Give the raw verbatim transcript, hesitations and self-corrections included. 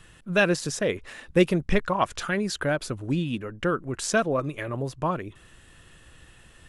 That is to say, they can pick off tiny scraps of weed or dirt which settle on the animal's body.